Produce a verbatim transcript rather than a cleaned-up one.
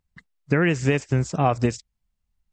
the resistance of this